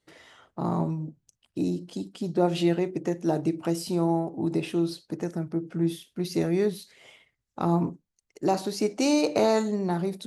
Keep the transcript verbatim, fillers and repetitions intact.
euh, qui, qui, qui doivent gérer peut-être la dépression ou des choses peut-être un peu plus, plus sérieuses. Euh, la société, elle, n'arrive